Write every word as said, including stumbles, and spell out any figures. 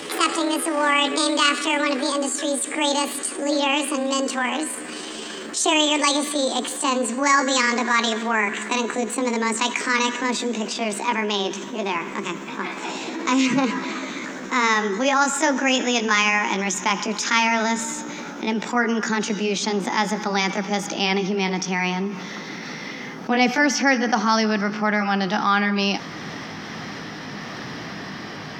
accepting this award named after one of the industry's greatest leaders and mentors. Sherry, your legacy extends well beyond a body of work that includes some of the most iconic motion pictures ever made. You're there, okay. Oh. um, we also greatly admire and respect your tireless and important contributions as a philanthropist and a humanitarian. When I first heard that The Hollywood Reporter wanted to honor me,